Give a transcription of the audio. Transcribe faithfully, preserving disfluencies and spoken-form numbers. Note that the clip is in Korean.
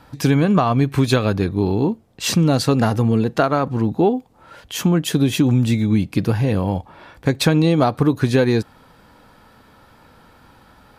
들으면 마음이 부자가 되고 신나서 나도 몰래 따라 부르고 춤을 추듯이 움직이고 있기도 해요. 백천님 앞으로 그 자리에